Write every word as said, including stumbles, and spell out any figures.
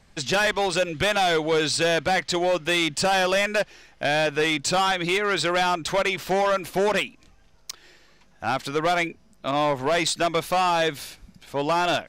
Jables and Benno was uh, back toward the tail end. Uh, the time here is around twenty-four and forty. After the running of race number five for Lano.